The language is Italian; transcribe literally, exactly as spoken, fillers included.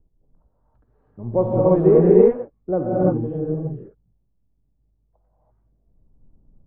Non possono vedere la luce.